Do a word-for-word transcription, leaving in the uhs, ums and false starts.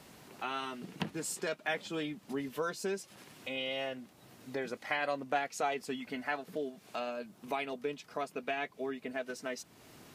Um, this step actually reverses, and there's a pad on the back side, so you can have a full uh, vinyl bench across the back, or you can have this nice